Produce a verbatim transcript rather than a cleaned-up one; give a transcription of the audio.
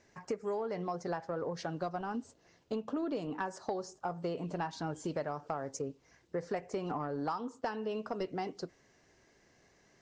active role in multilateral ocean governance, including as host of the International Seabed Authority, reflecting our long-standing commitment to